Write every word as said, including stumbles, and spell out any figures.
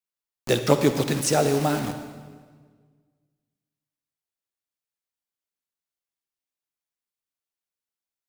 del proprio potenziale umano.